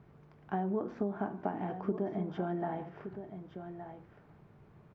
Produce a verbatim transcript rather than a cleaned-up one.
I worked so hard but I couldn't enjoy life.